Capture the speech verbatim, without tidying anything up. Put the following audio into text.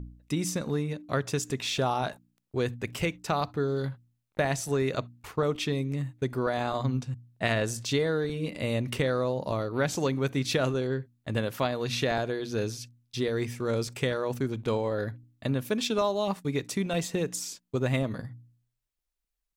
decently artistic shot with the cake topper fastly approaching the ground as Jerry and Carol are wrestling with each other, and then it finally shatters as Jerry throws Carol through the door. And to finish it all off, we get two nice hits with a hammer.